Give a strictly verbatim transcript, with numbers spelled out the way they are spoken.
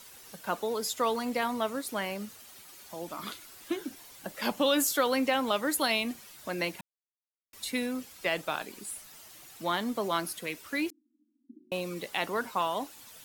A couple is strolling down Lover's Lane. Hold on. A couple is strolling down Lover's Lane when they come to two dead bodies. One belongs to a priest named Edward Hall,